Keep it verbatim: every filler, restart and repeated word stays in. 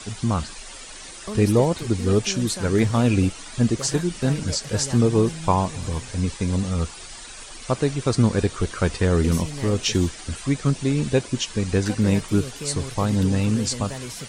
and must. They laud the virtues very highly, and exhibit them as estimable far above anything on earth. But they give us no adequate criterion of virtue, and frequently that which they designate with so fine a name is but